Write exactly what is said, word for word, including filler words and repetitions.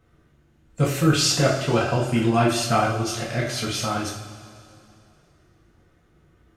The first step to a healthy lifestyle is to exercise.